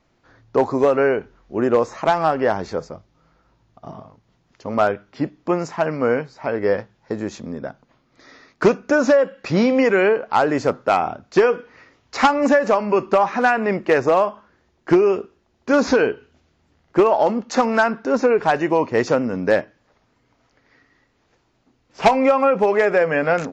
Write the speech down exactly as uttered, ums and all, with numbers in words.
또 그거를 우리로 사랑하게 하셔서 어, 정말 기쁜 삶을 살게 해주십니다. 그 뜻의 비밀을 알리셨다. 즉 창세 전부터 하나님께서 그 뜻을, 그 엄청난 뜻을 가지고 계셨는데 성경을 보게 되면은